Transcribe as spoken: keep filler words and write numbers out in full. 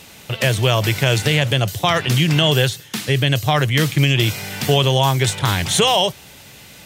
as well, because they have been a part, and you know this, they've been a part of your community for the longest time. So